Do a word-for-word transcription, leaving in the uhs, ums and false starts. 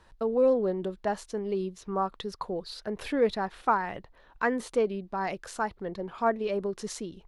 A whirlwind of dust and leaves marked his course, and through it I fired, unsteadied by excitement and hardly able to see.